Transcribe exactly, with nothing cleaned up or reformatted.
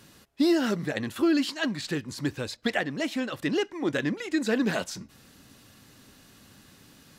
Hier haben wir einen fröhlichen Angestellten Smithers mit einem Lächeln auf den Lippen und einem Lied in seinem Herzen.